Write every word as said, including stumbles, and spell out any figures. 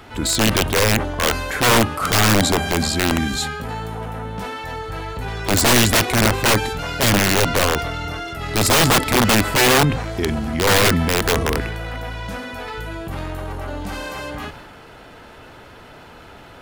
to see today are true crimes of disease. Disease that can affect any adult. Disease that can be found in your neighborhood.